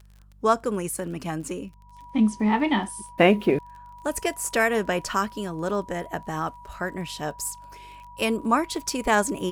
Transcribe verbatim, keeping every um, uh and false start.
Welcome, Lisa and Mackenzie. Thanks for having us. Thank you. Let's get started by talking a little bit about partnerships. In March of two thousand